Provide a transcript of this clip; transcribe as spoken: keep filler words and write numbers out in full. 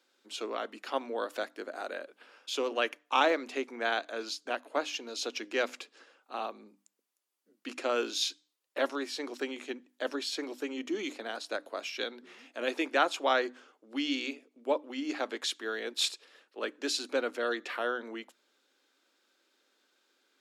so I become more effective at it. So like I am taking that as that question as such a gift, um, because every single thing you can, every single thing you do, you can ask that question. And I think that's why we, what we have experienced, like this has been a very tiring week